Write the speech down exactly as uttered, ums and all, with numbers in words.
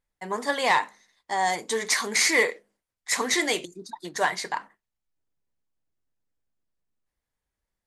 蒙特利尔，呃，就是城市城市那边转一转是吧？